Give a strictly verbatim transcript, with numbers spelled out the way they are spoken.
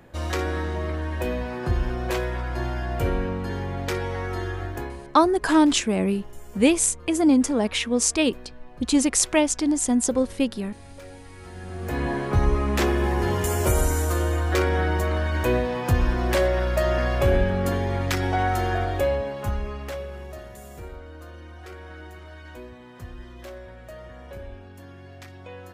On the contrary, this is an intellectual state, which is expressed in a sensible figure.